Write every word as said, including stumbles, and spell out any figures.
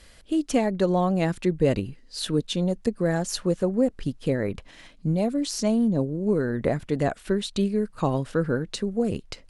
He tagged along after Betty, switching at the grass with a whip he carried, never saying a word after that first eager call for her to wait.